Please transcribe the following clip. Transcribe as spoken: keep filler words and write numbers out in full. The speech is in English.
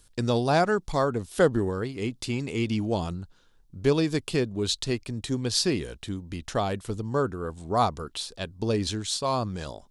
In the latter part of February eighteen eighty-one, Billy the Kid was taken to Mesilla to be tried for the murder of Roberts at Blazer's sawmill.